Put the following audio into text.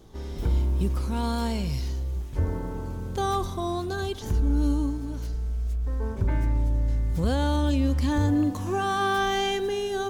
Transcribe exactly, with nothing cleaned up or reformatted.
You cry the whole night through. Well, you can cry me a